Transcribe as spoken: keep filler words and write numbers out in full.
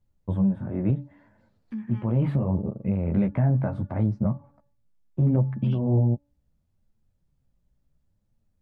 Estados Unidos a vivir, y Ujú. por eso eh, le canta a su país, ¿no? Y lo, Sí. lo